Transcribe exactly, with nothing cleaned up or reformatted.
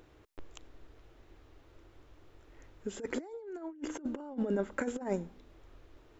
заглянем на улицу Баумана в Казань.